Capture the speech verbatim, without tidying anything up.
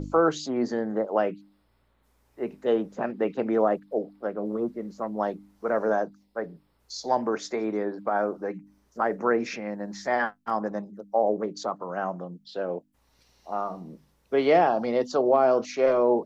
first season that like they they can they can be like oh like awakened from like whatever that like slumber state is by like vibration and sound, and then it all wakes up around them. So, um, but yeah, I mean, it's a wild show.